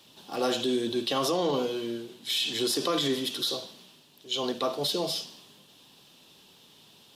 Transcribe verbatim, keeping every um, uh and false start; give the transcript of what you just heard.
À l'âge de, de quinze ans, euh, je ne sais pas que je vais vivre tout ça. J'en ai pas conscience.